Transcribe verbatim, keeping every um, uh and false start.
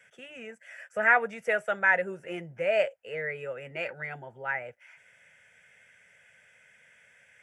kids. So how would you tell somebody who's in that area or in that realm of life